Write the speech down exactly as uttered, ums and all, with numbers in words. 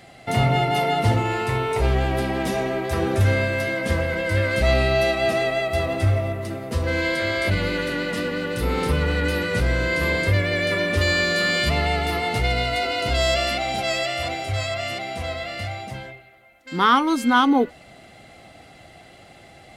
Malo znamo